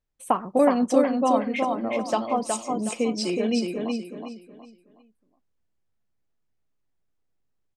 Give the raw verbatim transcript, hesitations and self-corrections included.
法国人的做人报是什么呢？我比较好奇，你可以举一个例子吗？